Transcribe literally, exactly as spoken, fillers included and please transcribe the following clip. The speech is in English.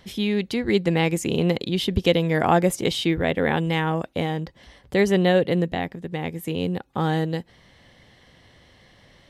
If you do read the magazine, you should be getting your August issue right around now, and there's a note in the back of the magazine on